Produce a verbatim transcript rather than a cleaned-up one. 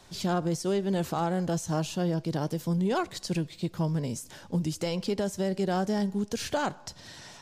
Ich habe soeben erfahren, dass Harsha ja gerade von New York zurückgekommen ist. Und ich denke, das wäre gerade ein guter Start.